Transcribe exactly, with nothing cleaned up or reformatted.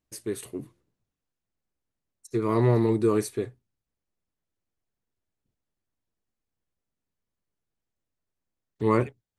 Respect, je trouve. C'est vraiment un manque de respect. Ouais.